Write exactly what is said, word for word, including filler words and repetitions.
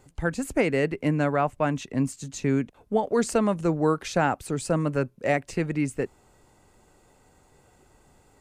participated in the Ralph Bunche Institute. What were some of the workshops or some of the activities that